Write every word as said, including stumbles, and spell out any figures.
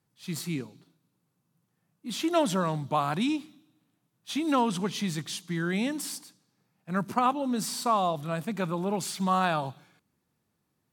she's healed. She knows her own body. She knows what she's experienced, and her problem is solved. And I think of the little smile